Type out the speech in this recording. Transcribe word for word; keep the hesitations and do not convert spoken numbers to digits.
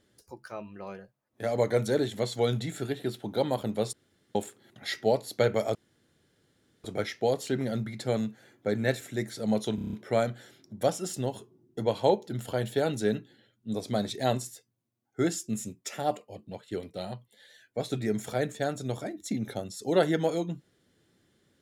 Programm, Leute. Ja, aber ganz ehrlich, was wollen die für richtiges Programm machen, was auf Sports bei, bei also bei Sportstreaming-Anbietern, bei Netflix, Amazon Prime, was ist noch überhaupt im freien Fernsehen, und das meine ich ernst, höchstens ein Tatort noch hier und da, was du dir im freien Fernsehen noch reinziehen kannst. Oder hier mal irgendein